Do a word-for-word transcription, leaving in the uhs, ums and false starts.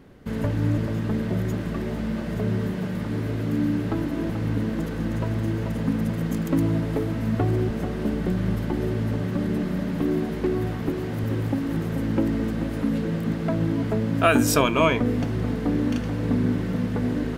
Oh, this is so annoying.